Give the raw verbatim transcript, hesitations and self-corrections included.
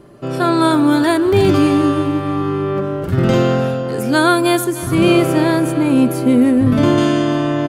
Hello, will I need you as long as the seasons need to.